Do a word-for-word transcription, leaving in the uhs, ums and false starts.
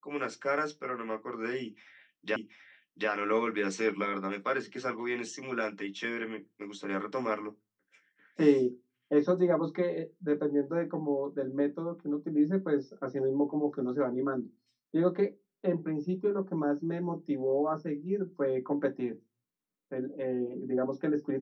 como unas caras, pero no me acordé y ya, ya no lo volví a hacer. La verdad me parece que es algo bien estimulante y chévere, me, me gustaría retomarlo. Sí, eso digamos que eh, dependiendo de como del método que uno utilice, pues así mismo como que uno se va animando. Digo que en principio lo que más me motivó a seguir fue competir. El, eh, digamos que el espíritu